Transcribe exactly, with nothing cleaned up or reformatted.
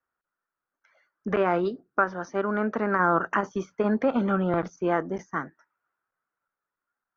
De ahí pasó a ser un entrenador asistente en la Universidad de St.